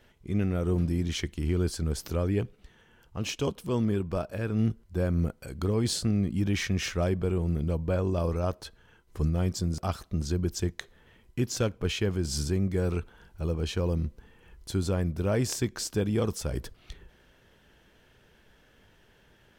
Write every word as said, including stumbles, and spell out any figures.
in und herum die irische Kehilles in Australien, anstatt wollen wir bei Ehren dem größten irischen Schreiber und Nobellaureat von neunzehnhundertachtundsiebzig, Itzhak Bashevis Singer, alav shalom, zu seiner dreißigsten Jahrzeit